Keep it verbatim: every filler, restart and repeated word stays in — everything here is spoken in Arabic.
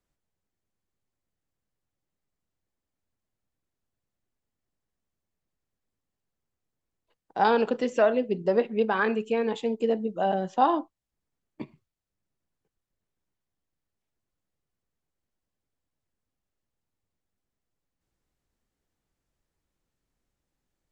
اه، انا كنت لسه اقولك الذبيح بيبقى عندك يعني عشان كده بيبقى صعب.